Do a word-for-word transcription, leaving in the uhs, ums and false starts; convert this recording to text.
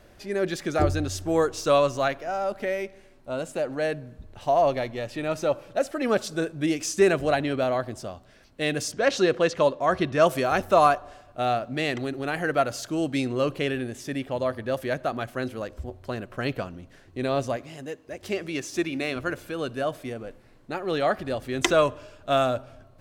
you know, just because I was into sports. So I was like, oh, okay, uh, that's that red hog, I guess, you know. So that's pretty much the, the extent of what I knew about Arkansas. And especially a place called Arkadelphia. I thought, uh, man, when, when I heard about a school being located in a city called Arkadelphia, I thought my friends were like playing a prank on me. You know, I was like, man, that, that can't be a city name. I've heard of Philadelphia, but not really Arkadelphia. And so uh,